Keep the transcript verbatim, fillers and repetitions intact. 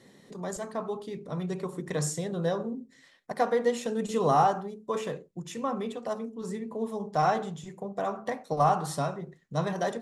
Mas acabou que, à medida que eu fui crescendo, né, eu não- acabei deixando de lado e, poxa, ultimamente eu estava inclusive com vontade de comprar um teclado, sabe? Na verdade,